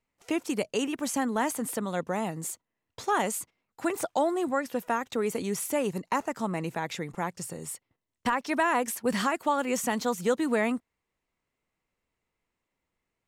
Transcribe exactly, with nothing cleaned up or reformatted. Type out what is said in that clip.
fifty to eighty percent less than similar brands. Plus, Quince only works with factories that use safe and ethical manufacturing practices. Pack your bags with high-quality essentials you'll be wearing